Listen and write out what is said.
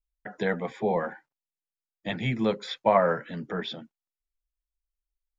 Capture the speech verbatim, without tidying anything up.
there before, and he looked spare in person.